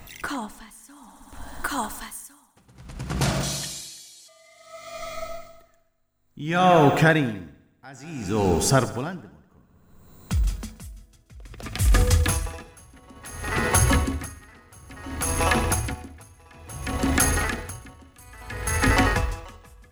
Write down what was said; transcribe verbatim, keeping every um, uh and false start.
Kafasab. Kafasab. یا کریم عزیز و سربلند کن.